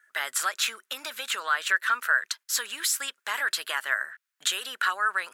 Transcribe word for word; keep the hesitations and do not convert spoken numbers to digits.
Beds let you individualize your comfort, so you sleep better together. J D Power ranked